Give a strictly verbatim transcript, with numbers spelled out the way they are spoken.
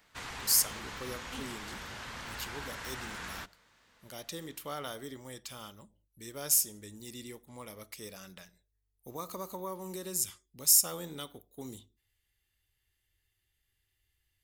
ssanduko ya pulini mu kibuga Edinburgh ng'ate emitwalo abiri mu etaano be baasimba ennyiriri okumulabako e London. Obwakabaka bwa Bungereza bwassaawo ennaku kkumi